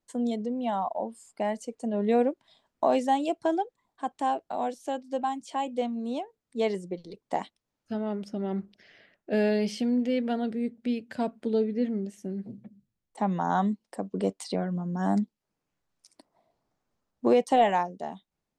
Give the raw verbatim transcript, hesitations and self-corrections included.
yedim ya. Of, gerçekten ölüyorum. O yüzden yapalım. Hatta o sırada da ben çay demleyeyim. Yeriz birlikte. Tamam tamam. Ee, şimdi bana büyük bir kap bulabilir misin? Tamam. Kabı getiriyorum hemen. Bu yeter herhalde.